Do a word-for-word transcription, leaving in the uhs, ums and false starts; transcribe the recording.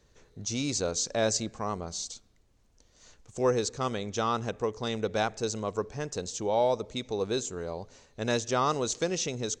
Jesus, as he promised. Before his coming, John had proclaimed a baptism of repentance to all the people of Israel, and as John was finishing his